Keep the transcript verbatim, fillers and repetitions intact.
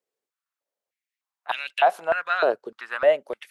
أنا أنت عارف إن أنا بقى كنت زمان كنت